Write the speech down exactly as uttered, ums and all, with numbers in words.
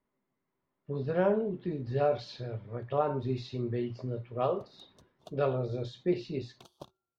Podran utilitzar-se reclams i cimbells naturals de les espècies